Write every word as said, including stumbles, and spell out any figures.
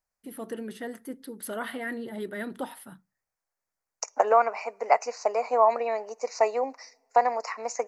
في فطير مشلتت، وبصراحة يعني هيبقى يوم تحفة. الله، انا بحب الاكل الفلاحي وعمري ما جيت الفيوم، فانا متحمسه